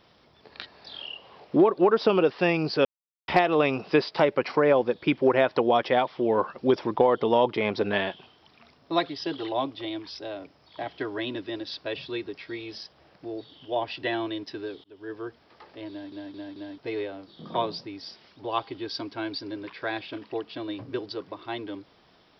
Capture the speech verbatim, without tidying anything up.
What, what are some of the things uh, paddling this type of trail that people would have to watch out for with regard to log jams and that? Like you said, the log jams, uh, after a rain event especially, the trees will wash down into the, the river, and uh, they uh, cause these blockages sometimes, and then the trash unfortunately builds up behind them.